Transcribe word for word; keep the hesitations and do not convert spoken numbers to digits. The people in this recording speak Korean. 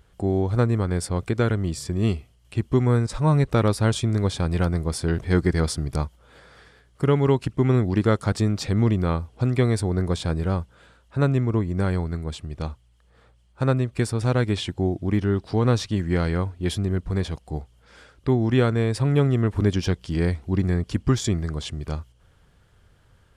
고 하나님 안에서 깨달음이 있으니 기쁨은 상황에 따라서 할 수 있는 것이 아니라는 것을 배우게 되었습니다. 그러므로 기쁨은 우리가 가진 재물이나 환경에서 오는 것이 아니라 하나님으로 인하여 오는 것입니다. 하나님께서 살아계시고 우리를 구원하시기 위하여 예수님을 보내셨고 또 우리 안에 성령님을 보내주셨기에 우리는 기쁠 수 있는 것입니다.